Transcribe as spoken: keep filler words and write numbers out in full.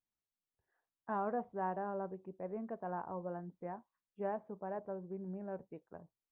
A hores d'ara, la Viquipèdia en català o valencià ja ha superat els vint mil articles.